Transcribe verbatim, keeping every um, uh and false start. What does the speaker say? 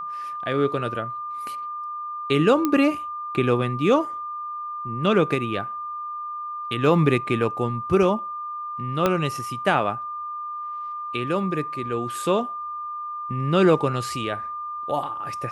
Ahí voy con otra. El hombre que lo vendió no lo quería. El hombre que lo compró no lo necesitaba. El hombre que lo usó no lo conocía. ¡Wow! Esta